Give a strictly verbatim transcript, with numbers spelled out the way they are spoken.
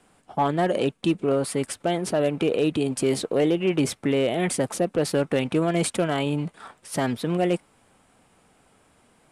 Honor eighty Pro six point seven eight inches O L E D display and success ratio twenty-one is to nine. Samsung Galaxy